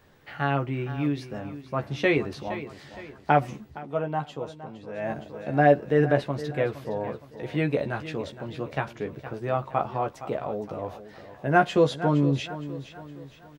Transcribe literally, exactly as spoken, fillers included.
how do you use them? Well, I can show you this one. I've, I've got a natural sponge there, and they're, they're the best ones to go for. If you get a natural sponge, look after it, because they are quite hard to get hold of. A natural sponge